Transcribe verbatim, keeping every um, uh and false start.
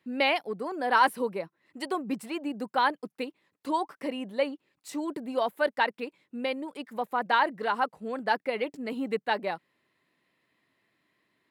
ਮੈਂ ਉਦੋਂ ਨਾਰਾਜ਼ ਹੋ ਗਿਆ ਜਦੋਂ ਬਿਜਲੀ ਦੀ ਦੁਕਾਨ ਉੱਤੇ ਥੋਕ ਖ਼ਰੀਦ ਲਈ ਛੂਟ ਦੀ ਔਫ਼ਰ ਕਰਕੇ ਮੈਨੂੰ ਇੱਕ ਵਫ਼ਾਦਾਰ ਗ੍ਰਾਹਕ ਹੋਣ ਦਾ ਕ੍ਰੈਡਿਟ ਨਹੀਂ ਦਿੱਤਾ ਗਿਆ।